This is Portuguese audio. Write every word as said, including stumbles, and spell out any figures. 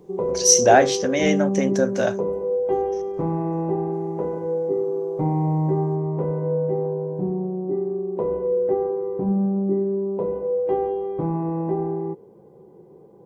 outra cidade também, aí não tem tanta...